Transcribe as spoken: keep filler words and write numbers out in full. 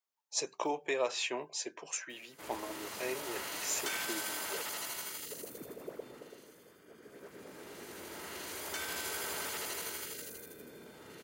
Cette coopération s'est poursuivie pendant le règne des Séfévides.